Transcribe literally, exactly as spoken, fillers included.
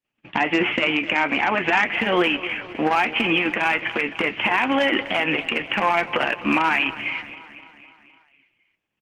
I just say you got me. I was actually watching you guys with the tablet and the guitar, but my